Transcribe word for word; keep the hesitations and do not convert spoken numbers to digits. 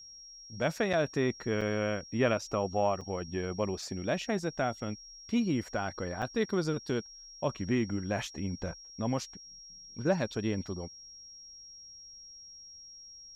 Befejelték, jelezte a VAR, hogy valószínű leshelyzet áll fönn, kihívták a játékvezetőt, aki végül lest intett. Na most lehet, hogy én tudom.